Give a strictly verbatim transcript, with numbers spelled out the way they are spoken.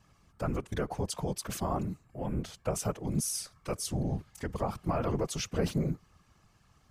Dann wird wieder kurz, kurz gefahren. Und das hat uns dazu gebracht, mal darüber zu sprechen,